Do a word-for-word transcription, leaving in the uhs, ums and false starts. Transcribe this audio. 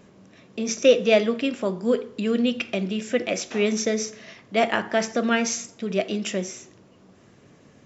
Instead they are looking for good unique and different experiences that are customised to their interests